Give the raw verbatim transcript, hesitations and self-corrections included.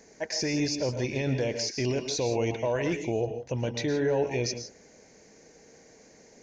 axes of the index ellipsoid are equal, the material is